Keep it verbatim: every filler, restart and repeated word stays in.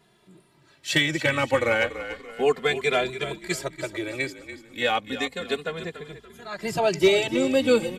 शहीद कहना पड़ रहा है। वोट बैंक की राजनीति में किस हद तक गिरेंगे ये आप भी देखें और जनता भी देखेगी। सर आखिरी सवाल, जेएनयू में जो